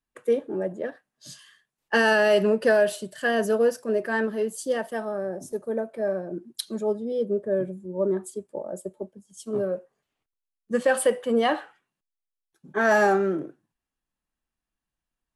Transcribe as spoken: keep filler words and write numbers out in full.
on va dire. Euh, et donc, euh, je suis très heureuse qu'on ait quand même réussi à faire euh, ce colloque euh, aujourd'hui. Et donc, euh, je vous remercie pour euh, cette proposition de, de faire cette plénière. Euh,